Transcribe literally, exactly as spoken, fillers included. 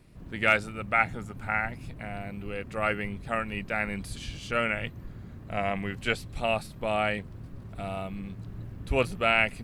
the guys at the back of the pack, and we're driving currently down into Shoshone. Um, we've just passed by um, towards the back